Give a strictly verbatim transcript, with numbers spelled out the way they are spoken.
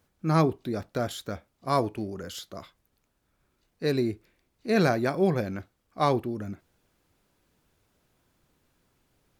nauttia tästä autuudesta. Eli elä ja olen autuuden